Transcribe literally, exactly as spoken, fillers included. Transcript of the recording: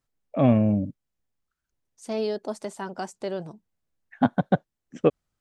うん。声優として参加してるの？そう。